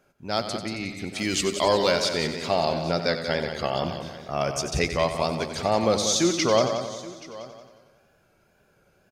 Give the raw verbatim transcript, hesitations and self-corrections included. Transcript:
Not to be confused with our last name, Kam, not that kind of Kam. Uh, it's a takeoff on the Kama Sutra.